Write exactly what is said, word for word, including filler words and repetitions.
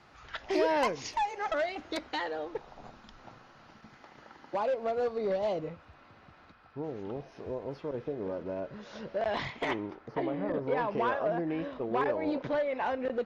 Yeah. Right at him. Why didn't it run over your head? Hmm, let's, let's really think about that. Hmm, so my head was yeah, located why, underneath the wheel. Why were you playing under the